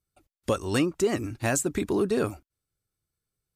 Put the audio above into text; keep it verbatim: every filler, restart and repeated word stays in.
But LinkedIn has the people who do.